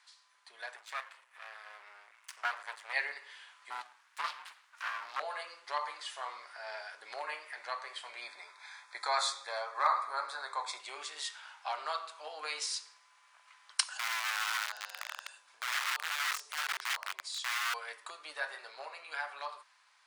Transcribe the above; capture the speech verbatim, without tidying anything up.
to let it check um, about the veterinarian. You drop uh, morning droppings from uh, the morning and droppings from the evening, because the roundworms and the coccidiosis are not always uh, in the droppings. So it could be that in the morning you have a lot of